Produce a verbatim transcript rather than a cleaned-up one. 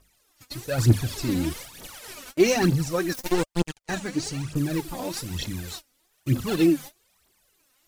twenty fifteen, and his legacy of advocacy for many policy issues, including